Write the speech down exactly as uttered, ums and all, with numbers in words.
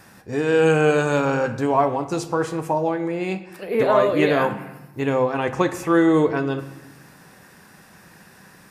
uh, do I want this person following me? Do oh, I, you yeah. know, you know, and I click through and then